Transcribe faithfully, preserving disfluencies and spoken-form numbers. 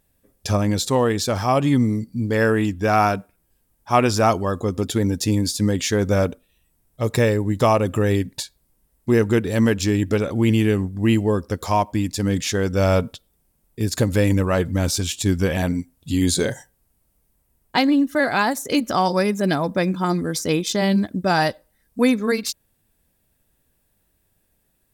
telling a story. So how do you marry that? How does that work with between the teams to make sure that, okay, we got a great, we have good imagery, but we need to rework the copy to make sure that it's conveying the right message to the end user? I mean, for us, it's always an open conversation, but we've reached